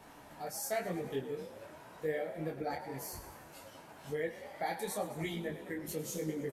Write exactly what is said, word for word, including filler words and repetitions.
I sat on the table there in the blackness, with patches of green and crimson swimming before